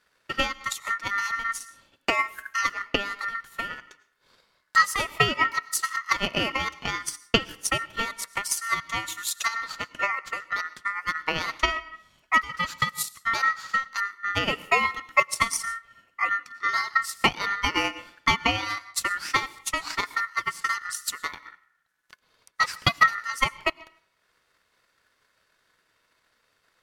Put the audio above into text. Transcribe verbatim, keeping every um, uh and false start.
Das Unternehmens auf einer Berg empfängt. Das erfährt zwar eine etwas effizientes bessere ständige Werte und unterstützt Menschen an Erfolgsprozessen und Lebensveränderungen dabei zum Chef zur Chefin ihres Lebens zu werden.